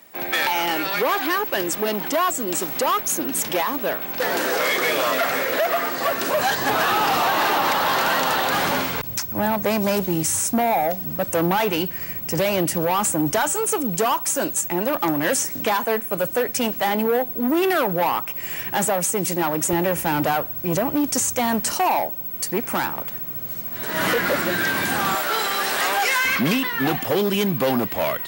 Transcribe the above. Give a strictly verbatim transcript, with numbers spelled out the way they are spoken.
And what happens when dozens of dachshunds gather? Well, they may be small, but they're mighty. Today in Tsawwassen, dozens of dachshunds and their owners gathered for the thirteenth annual Wiener Walk. As our St John Alexander found out, you don't need to stand tall to be proud. Meet Napoleon Bonaparte.